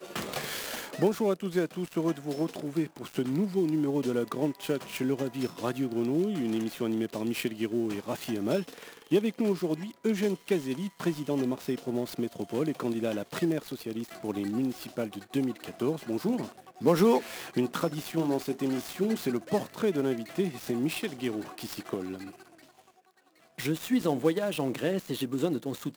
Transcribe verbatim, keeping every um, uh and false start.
Bonjour à toutes et à tous, heureux de vous retrouver pour ce nouveau numéro de la Grande Tchatche Le Ravir Radio Grenouille, une émission animée par Michel Guiraud et Rafi Amal. Et avec nous aujourd'hui Eugène Caselli, président de Marseille-Provence Métropole et candidat à la primaire socialiste pour les municipales de deux mille quatorze. Bonjour. Bonjour. Une tradition dans cette émission, c'est le portrait de l'invité et c'est Michel Guiraud qui s'y colle. Je suis en voyage en Grèce et j'ai besoin de ton soutien.